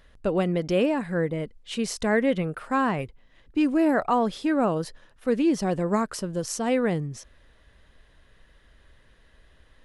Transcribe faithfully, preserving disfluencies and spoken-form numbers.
But when Medea heard it, she started and cried, "Beware, all heroes, for these are the rocks of the Sirens."